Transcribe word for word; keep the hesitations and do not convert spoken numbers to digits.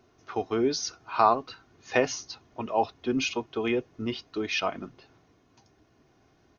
Porös, hart, fest und auch dünn strukturiert, nicht durchscheinend.